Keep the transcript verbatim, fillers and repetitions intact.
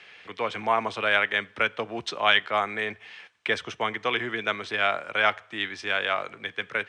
Kun toisen maailmansodan jälkeen Bretton Woods-aikaan, niin keskuspankit oli hyvin tämmöisiä reaktiivisia ja niiden